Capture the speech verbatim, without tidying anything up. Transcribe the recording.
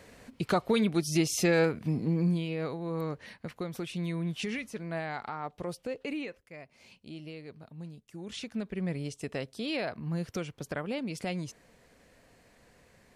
И какой-нибудь здесь не, в коем случае не уничижительное, а просто редкое. Или маникюрщик, например, есть и такие. Мы их тоже поздравляем, если они...